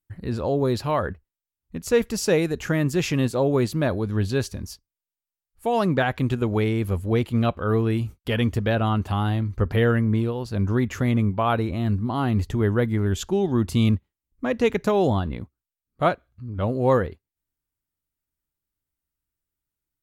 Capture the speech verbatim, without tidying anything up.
is always hard. It's safe to say that transition is always met with resistance. Falling back into the wave of waking up early, getting to bed on time, preparing meals, and retraining body and mind to a regular school routine might take a toll on you. But don't worry.